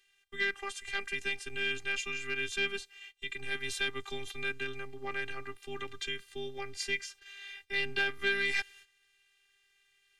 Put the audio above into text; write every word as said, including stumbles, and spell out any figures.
Brigade Foster Country, thanks to NERS National Radio Service. You can have your Sabre calls on that daily number one eight hundred four two two four one six. And uh, very